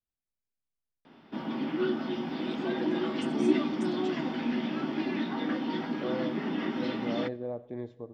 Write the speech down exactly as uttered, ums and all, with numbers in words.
في خطة تانية عايز تس- عايز تنشئها؟ اه، برضه عايز ألعب تنس برضه.